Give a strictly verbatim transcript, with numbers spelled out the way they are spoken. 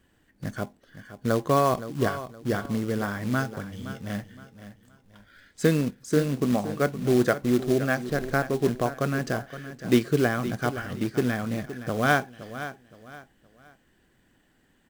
นะครับแล้วก็อยากอยากมีเวลามากกว่านี้นะซึ่งซึ่งคุณหมอก็ดูจาก YouTube นะคาดว่าคุณป๊อกก็น่าจะดีขึ้นแล้วนะครับหายดีขึ้นแล้วเนี่ยแต่ว่า